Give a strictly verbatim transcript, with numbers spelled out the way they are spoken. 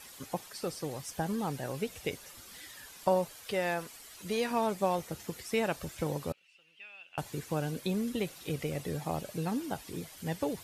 också så spännande och viktigt. Och eh, vi har valt att fokusera på frågor som gör att vi får en inblick i det du har landat i med bok.